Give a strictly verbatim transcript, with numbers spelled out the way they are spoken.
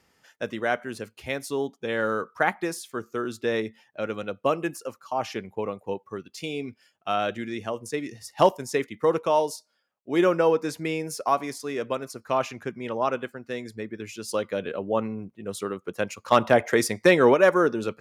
that the Raptors have canceled their practice for Thursday out of an abundance of caution, quote unquote, per the team, uh, due to the health and safety health and safety protocols. We don't know what this means. Obviously, abundance of caution could mean a lot of different things. Maybe there's just like a, a one, you know, sort of potential contact tracing thing or whatever. There's a